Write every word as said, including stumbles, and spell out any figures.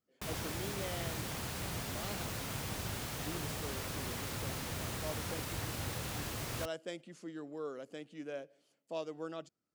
As for me and my house, we will serve the Lord. Father, thank you. God, I thank you for your word. I thank you that, Father, we're not